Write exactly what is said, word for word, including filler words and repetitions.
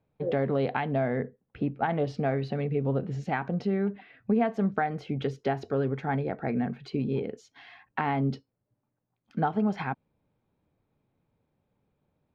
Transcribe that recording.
Anecdotally, I know people, I just know so many people that this has happened to. We had some friends who just desperately were trying to get pregnant for two years and nothing was happening.